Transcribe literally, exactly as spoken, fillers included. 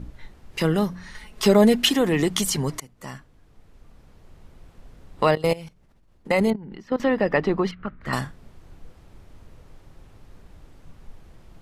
별로 결혼의 필요를 느끼지 못했다. 원래 나는 소설가가 되고 싶었다.